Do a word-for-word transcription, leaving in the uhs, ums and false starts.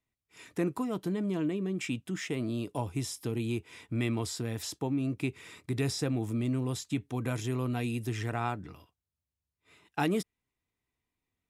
Ten Kojot neměl nejmenší tušení o historii mimo své vzpomínky, kde se mu v minulosti podařilo najít žrádlo. Ani